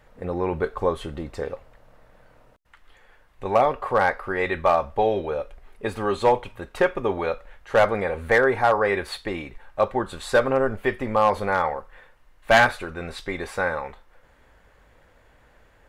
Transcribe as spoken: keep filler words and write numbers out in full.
in a little bit closer detail. The loud crack created by a bullwhip is the result of the tip of the whip traveling at a very high rate of speed, upwards of seven hundred fifty miles an hour, faster than the speed of sound.